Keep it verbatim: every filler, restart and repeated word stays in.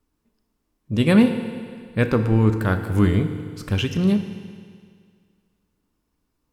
Dígame. Это будет как вы. Скажите мне.